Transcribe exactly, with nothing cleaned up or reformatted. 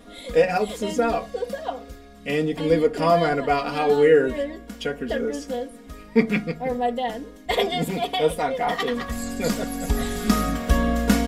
It helps us out. Helps us out. And you can and leave you a can comment about how weird, weird Checkers, Checkers is. is. Or my dad. That's not copying.